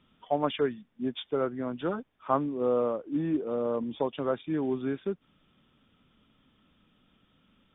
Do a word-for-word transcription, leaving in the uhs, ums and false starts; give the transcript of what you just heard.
xomashyo yetishtiradigan joy ham и misol uchun Rossiya o'zi esa